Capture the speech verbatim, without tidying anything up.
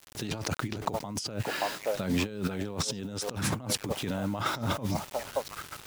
dělat takovýhle kopance, takže, takže vlastně jeden z telefonát s Putinem a